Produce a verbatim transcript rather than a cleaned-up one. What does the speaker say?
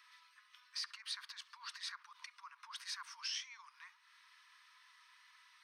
Σκέψε αυτές πώς τις αποτύπωνε, πώς τις αφοσίωνε.